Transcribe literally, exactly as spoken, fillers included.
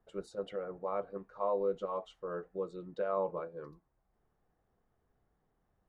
Graduate Center at Wadham College, Oxford was endowed by him.